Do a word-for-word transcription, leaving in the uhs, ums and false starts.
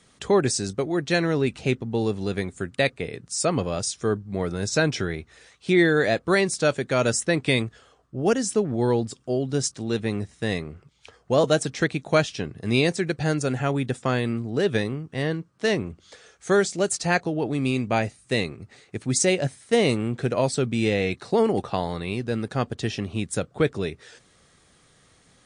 tortoises, but we're generally capable of living for decades, some of us for more than a century. Here at Brainstuff, it got us thinking, what is the world's oldest living thing? Well, that's a tricky question, and the answer depends on how we define living and thing. First, let's tackle what we mean by thing. If we say a thing could also be a clonal colony, then the competition heats up quickly.